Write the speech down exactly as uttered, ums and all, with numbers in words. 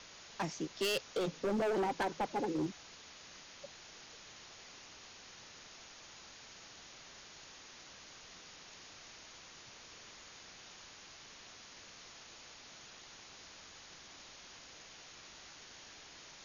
Así que esto es de una carta para mí.